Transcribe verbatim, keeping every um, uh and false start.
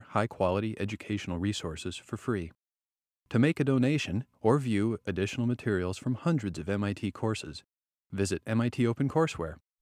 high-quality educational resources for free. To make a donation or view additional materials from hundreds of M I T courses, visit M I T OpenCourseWare